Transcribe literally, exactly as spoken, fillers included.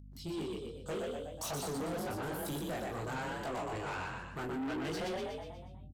ที่เฮ้ยคอน sumer สามารถฟีดแบ็กเราได้ตลอดเวลามันมันไม่ใช่